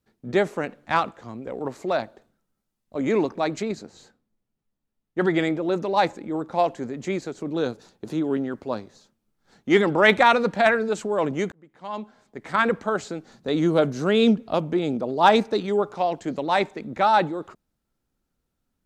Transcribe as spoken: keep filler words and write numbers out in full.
different outcome that will reflect, oh, you look like Jesus. You're beginning to live the life that you were called to, that Jesus would live if He were in your place. You can break out of the pattern of this world and you can become the kind of person that you have dreamed of being, the life that you were called to, the life that God, your